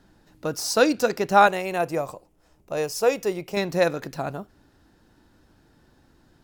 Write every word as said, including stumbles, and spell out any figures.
But Saita Ketana Einat Yachal. By a Saita you can't have a Ketana.